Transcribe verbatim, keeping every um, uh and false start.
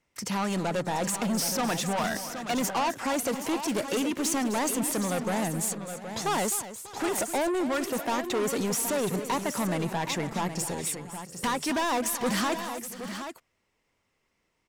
Italian leather bags, and so much more. And it's all priced at fifty to eighty percent less than similar brands. Plus, Quince only works with factories that use safe and ethical manufacturing practices. Pack your bags with high...